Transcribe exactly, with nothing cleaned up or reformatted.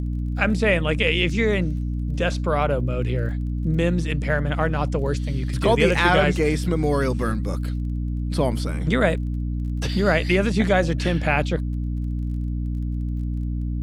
I'm saying, like, if you're in desperado mode here, Mims and Perriman are not the worst thing you could it's do. It's called the, the Adam guys, Gase Memorial Burn Book. That's all I'm saying. You're right. You're right. The other two guys are Tim Patrick.